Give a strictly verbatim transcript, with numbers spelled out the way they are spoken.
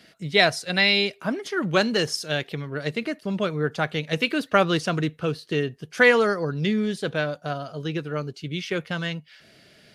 Yes, and I I'm not sure when this uh, came over. I think at one point we were talking. I think it was probably somebody posted the trailer or news about uh, a League of Their Own, the T V show coming.